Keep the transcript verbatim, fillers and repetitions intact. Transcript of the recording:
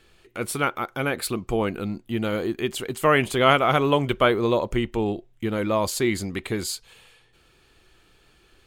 It's an an excellent point, and you know it, it's it's very interesting. I had I had a long debate with a lot of people, you know, last season because